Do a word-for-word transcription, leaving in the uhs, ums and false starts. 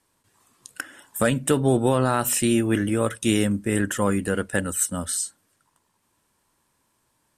Faint o bobl aeth i wylio'r gêm bêl-droed ar y penwythnos?